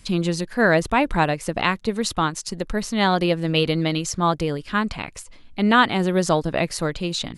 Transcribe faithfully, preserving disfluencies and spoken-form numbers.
Changes occur as byproducts of active response to the personality of the mate in many small daily contexts, and not as a result of exhortation.